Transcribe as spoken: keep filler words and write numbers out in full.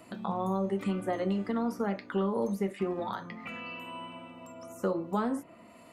all the things that, and you can also add cloves if you want. So once